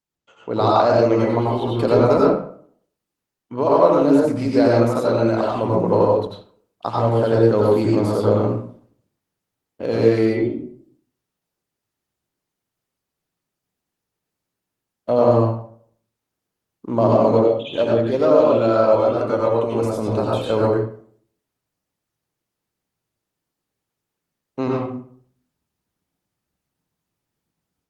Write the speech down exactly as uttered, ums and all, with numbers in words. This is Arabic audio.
والعقاد ونجيب محفوظ والكلام ده. بقرا لناس جديدة، يعني مثلا أحمد مراد، أحمد خالد توفيق مثلا. إيه، اه. ما ما جربتش قبل كده، ولا ولا جربته ما استمتعتش أوي؟ مم.